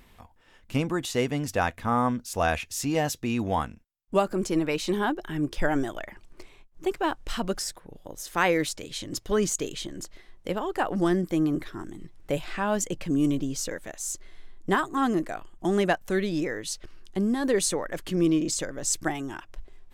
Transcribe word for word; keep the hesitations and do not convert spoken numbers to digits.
CambridgeSavings.com slash CSB1. Welcome to Innovation Hub. I'm Kara Miller. Think about public schools, fire stations, police stations. They've all got one thing in common. They house a community service. Not long ago, only about thirty years, another sort of community service sprang up.